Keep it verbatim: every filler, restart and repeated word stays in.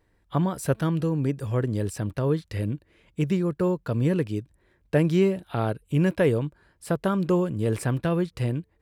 ᱟᱢᱟᱜ ᱥᱟᱛᱟᱢ ᱫᱚ ᱢᱤᱫᱦᱚᱲ ᱧᱮᱞᱥᱟᱢᱴᱟᱣᱤᱡ ᱴᱷᱮᱱ ᱤᱫᱤ ᱚᱴᱚ ᱠᱟᱹᱢᱤᱭ ᱞᱟᱹᱜᱤᱫ ᱛᱟᱸᱜᱤᱭ ᱟᱨ ᱤᱱᱟᱹ ᱛᱟᱭᱚᱢ ᱥᱟᱛᱟᱢ ᱫᱚ ᱧᱮᱞᱥᱟᱢᱴᱟᱣᱤᱡ ᱴᱷᱮᱱ